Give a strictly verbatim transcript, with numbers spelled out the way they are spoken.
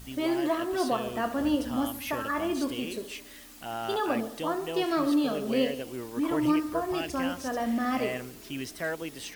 Film rewatch राम्रो भए episode तापनि one म Tom showed up साह्रै on दुखी छु stage. Uh, I किनभने don't know if अन्त्यमा he was fully उनीहरूले aware that we were मेरो recording it for a मनपर्ने podcast, चरित्रलाई मारे and he was terribly distraught.